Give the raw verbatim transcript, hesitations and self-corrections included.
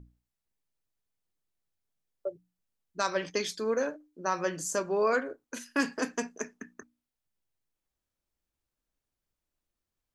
Dava-lhe textura, dava-lhe sabor.